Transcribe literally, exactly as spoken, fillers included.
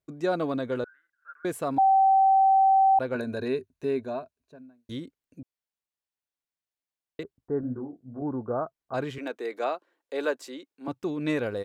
ಉದ್ಯಾನವನಗಳಲ್ಲಿ ಸರ್ವೇಸಾಮಾನ್ಯವಾಗಿ ಮರಗಳೆಂದರೆ ತೇಗ, ಚನ್ನಂಗಿ, ಚೆಂಡು, ಬೂರುಗ, ಅರಿಶಿಣ ತೇಗ, ಎಲಚಿ ಮತ್ತು ನೇರಳೆ.